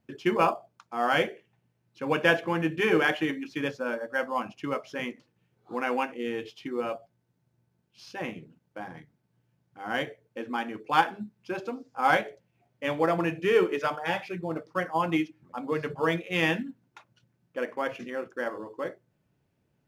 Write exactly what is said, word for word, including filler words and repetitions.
the two up, all right? So what that's going to do, actually, you see this, uh, I grabbed wrong, it's two up, same. The one I want is two up, same, bang. All right, is my new platen system, all right? And what I'm going to do is I'm actually going to print on these. I'm going to bring in, got a question here, let's grab it real quick.